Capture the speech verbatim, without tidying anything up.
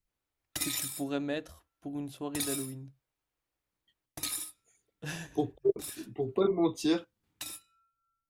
que tu pourrais mettre pour une soirée d'Halloween? Pour, pour pas te mentir,